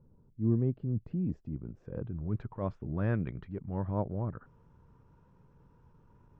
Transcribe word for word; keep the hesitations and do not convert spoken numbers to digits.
You were making tea, Stephen said, and went across the landing to get more hot water.